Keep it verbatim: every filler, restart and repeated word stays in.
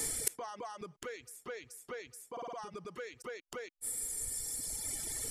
Bomb, bomb the bass, bass, bass, bomb the bass, bass, bass.